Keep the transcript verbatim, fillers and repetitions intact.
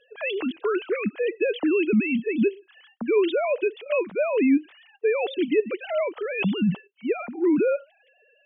Hey, first round pick, that's really the main thing that goes out. That's of value. They also get McCall Cresland, Yakuruda,